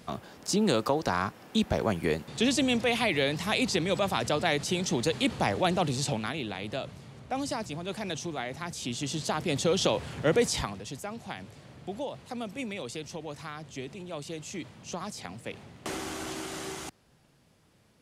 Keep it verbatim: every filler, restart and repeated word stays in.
啊，金额高达一百万元。就是这名被害人，他一直没有办法交代清楚这一百万到底是从哪里来的。当下警方就看得出来，他其实是诈骗车手，而被抢的是赃款。不过他们并没有先戳破他，决定要先去抓抢匪。